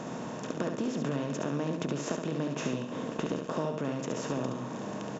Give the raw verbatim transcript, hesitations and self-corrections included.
but these brands are meant to be supplementary to the core brands as well.